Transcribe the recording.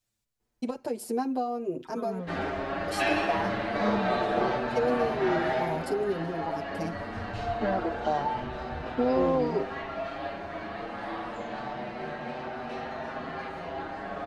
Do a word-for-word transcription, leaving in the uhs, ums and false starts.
이버터 있으면 한번 한번 음. 시도해봐. 재밌는 어, 재밌는 인물인 것 같아. 그래야겠다. 그 음.